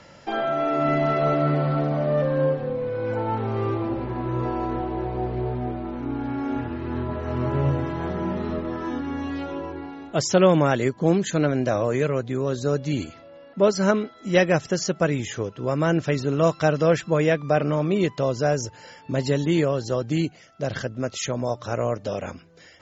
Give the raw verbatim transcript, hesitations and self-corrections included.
السلام علیکم شنونده های رادیو آزادی. باز هم یک هفته سپری شد و من فیض الله قرداش با یک برنامه تازه از مجله آزادی در خدمت شما قرار دارم.